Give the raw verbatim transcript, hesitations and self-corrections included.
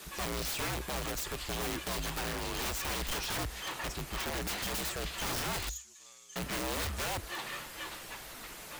Sur